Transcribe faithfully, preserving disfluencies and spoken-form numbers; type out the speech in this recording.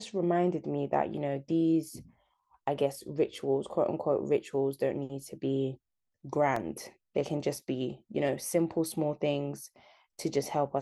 reminded me that, you know, these, I guess, rituals, quote unquote rituals, don't need to be grand. They can just be, you know, simple, small things to just help us